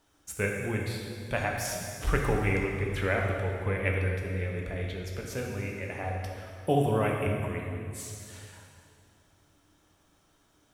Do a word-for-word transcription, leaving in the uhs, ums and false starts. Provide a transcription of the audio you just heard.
that would perhaps prickle me a little bit throughout the book were evident in the early pages, but certainly it had all the right ingredients.